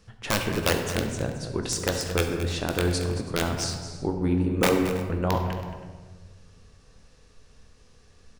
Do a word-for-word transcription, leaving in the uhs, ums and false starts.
Chapter debate sunsets or discussed whether the shadows of the grass were really mauve or not.